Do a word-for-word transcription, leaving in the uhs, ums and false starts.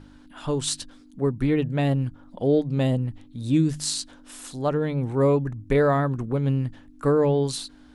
Host were bearded men, old men, youths, fluttering robed, bare-armed women, girls,